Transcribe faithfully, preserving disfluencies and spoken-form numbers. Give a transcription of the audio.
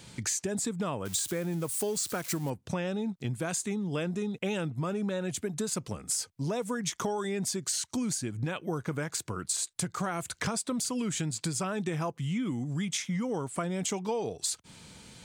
Extensive knowledge spanning the full spectrum of planning, investing, lending, and money management disciplines. Leverage Corient's exclusive network of experts to craft custom solutions designed to help you reach your financial goals.